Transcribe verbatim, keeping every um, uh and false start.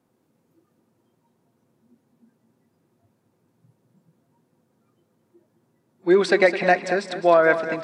We also get connectors to wire everything